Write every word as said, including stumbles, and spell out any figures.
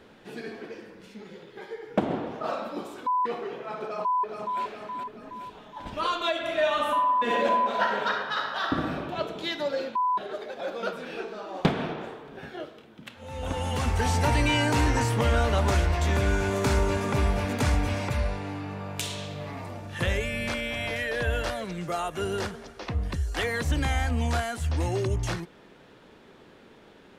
Arbuz, k***a. Mama i kreos! Подкинули! There's nothing in this world I wouldn't do. Hey, brother, there's an endless road to